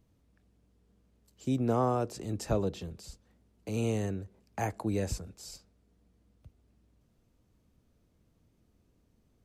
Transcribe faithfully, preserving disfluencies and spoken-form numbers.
He nods intelligence and acquiescence.